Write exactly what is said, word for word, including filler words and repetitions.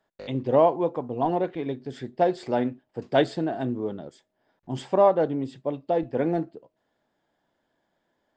en dra ook 'n belangrike elektrisiteitslyn vir duisende inwoners. Ons vra dat die munisipaliteit dringend